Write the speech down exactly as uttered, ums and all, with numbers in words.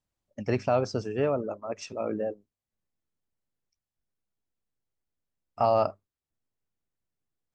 انت ليك في الالعاب الاستراتيجيه ولا مالكش في الالعاب اللي هي؟ اه